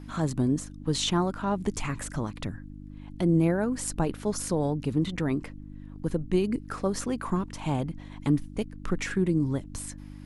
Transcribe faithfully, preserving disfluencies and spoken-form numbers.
husbands was Shalikov the tax collector, a narrow, spiteful soul given to drink, with a big, closely cropped head and thick, protruding lips.